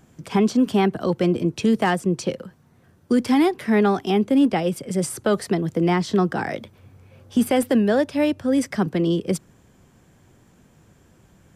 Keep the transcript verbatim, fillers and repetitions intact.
Detention camp opened in two thousand two. Lieutenant Colonel Anthony Dice is a spokesman with the National Guard. He says the military police company is